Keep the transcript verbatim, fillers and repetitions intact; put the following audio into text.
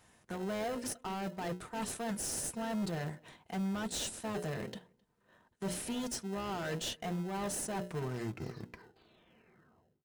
The legs are by preference slender and much feathered, the feet large and well separated.